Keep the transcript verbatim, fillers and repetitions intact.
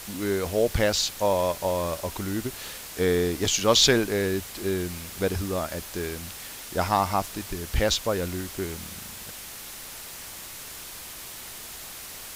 øh, hårde pas og, og, og kunne løbe. Øh, jeg synes også selv, øh, øh, hvad det hedder, at øh, jeg har haft et øh, pas, hvor jeg løb... Øh,